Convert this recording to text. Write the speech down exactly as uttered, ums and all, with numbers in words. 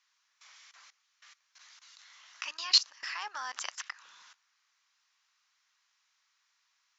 Конечно, хай молодецка.